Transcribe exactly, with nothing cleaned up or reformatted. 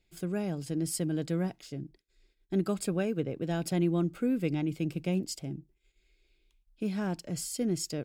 the rails in a similar direction, and got away with it without anyone proving anything against him. He had a sinister,